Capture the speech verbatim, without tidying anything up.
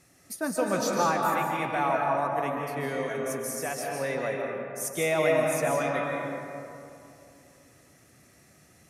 You spend so much time thinking about marketing to and successfully like scaling and selling.